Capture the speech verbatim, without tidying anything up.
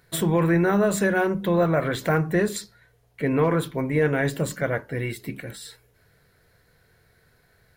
Subordinadas eran todas las restantes que no respondían a estas características.